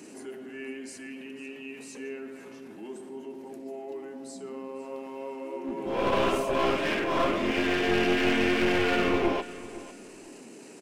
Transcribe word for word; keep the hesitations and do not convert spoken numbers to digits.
Церкви соединений всех, Господу помолимся. Господи, помилуй.